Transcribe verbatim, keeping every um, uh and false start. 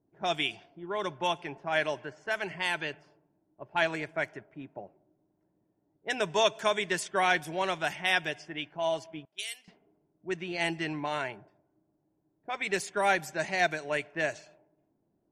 Covey. He wrote a book entitled The Seven Habits of Highly Effective People. In the book, Covey describes one of the habits that he calls begin with the end in mind. Covey describes the habit like this.